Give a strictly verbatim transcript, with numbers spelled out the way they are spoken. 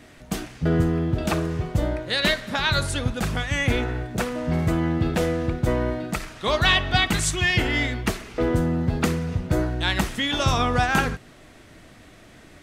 Yeah, they paddle through the pain, go right back to sleep, and you feel alright.